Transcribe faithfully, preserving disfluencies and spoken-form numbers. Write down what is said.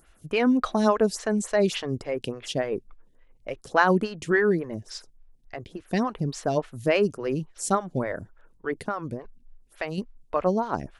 dim cloud of sensation taking shape, a cloudy dreariness, and he found himself vaguely somewhere, recumbent, faint but alive.